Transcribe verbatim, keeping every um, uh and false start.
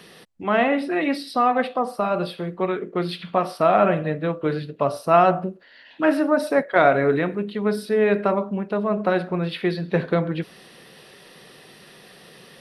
Mas é isso, são águas passadas, foi co- coisas que passaram, entendeu? Coisas do passado. Mas e você, cara? Eu lembro que você estava com muita vantagem quando a gente fez o intercâmbio de